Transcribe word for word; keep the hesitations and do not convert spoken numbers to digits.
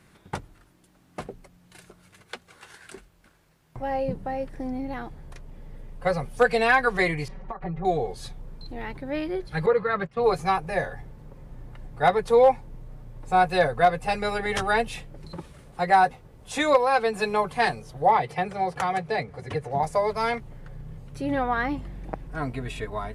Why, why are you cleaning it out? Because I'm freaking aggravated with these fucking tools. You're aggravated? I go to grab a tool, it's not there. Grab a tool, it's not there. Grab a ten millimeter wrench. I got two elevens and no tens. Why? ten's the most common thing. Because it gets lost all the time? Do you know why? I don't give a shit why.